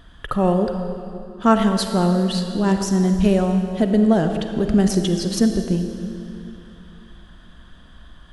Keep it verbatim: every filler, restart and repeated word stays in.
called. Hothouse flowers, waxen and pale, had been left with messages of sympathy.